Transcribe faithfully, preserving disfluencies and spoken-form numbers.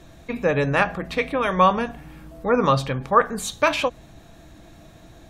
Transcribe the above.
that in that particular moment, we're the most important special